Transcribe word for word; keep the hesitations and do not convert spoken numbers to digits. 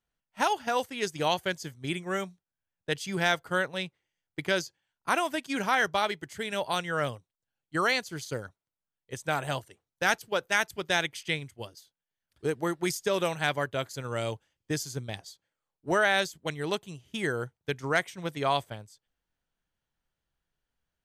how healthy is the offensive meeting room that you have currently? Because I don't think you'd hire Bobby Petrino on your own. Your answer, sir, it's not healthy. That's what that's what that exchange was. We're, we still don't have our ducks in a row. This is a mess. Whereas when you're looking here, the direction with the offense,